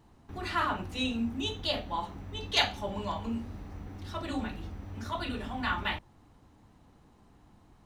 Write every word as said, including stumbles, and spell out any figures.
กูถามจริงนี่เก็บเหรอนี่เก็บของมึงเหรอมึงเข้าไปดูใหม่ดิมึงเข้าไปดูในห้องน้ำใหม่